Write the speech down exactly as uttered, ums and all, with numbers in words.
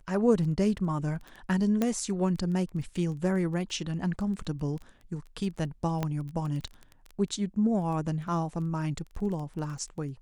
"I would indeed, mother, and unless you want to make me feel very wretched and uncomfortable, you'll keep that bow on your bonnet, which you'd more than half a mind to pull off last week."